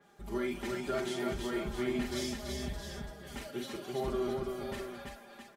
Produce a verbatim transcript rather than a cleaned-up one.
Great production, great beats. It's the Porter.